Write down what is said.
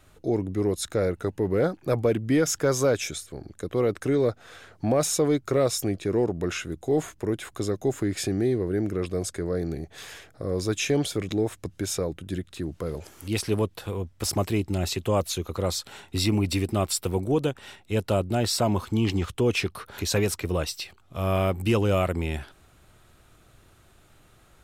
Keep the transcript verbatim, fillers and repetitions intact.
Оргбюро ЦК эр ка пэ бэ о борьбе с казачеством, которое открыло массовый красный террор большевиков против казаков и их семей во время гражданской войны. Зачем Свердлов подписал эту директиву, Павел? Если вот посмотреть на ситуацию как раз зимы девятнадцатого года, это одна из самых нижних точек советской власти. Белой армии